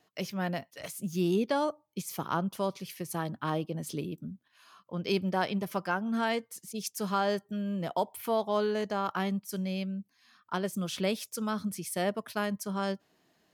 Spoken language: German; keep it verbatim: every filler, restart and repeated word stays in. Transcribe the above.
Ich meine, es, jeder ist verantwortlich für sein eigenes Leben. Und eben da in der Vergangenheit sich zu halten, eine Opferrolle da einzunehmen, alles nur schlecht zu machen, sich selber klein zu halten.